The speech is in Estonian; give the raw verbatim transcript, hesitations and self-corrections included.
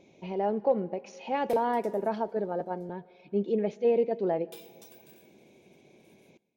Lehele on kombeks headel aegadel raha kõrvale panna ning investeerida tulevikku.